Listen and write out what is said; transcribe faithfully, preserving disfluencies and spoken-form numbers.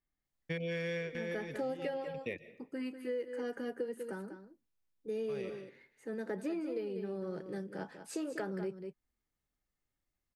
なんかへえ、東京で、国立科学博物館はい。で、そうなんか人類のなんか進化の歴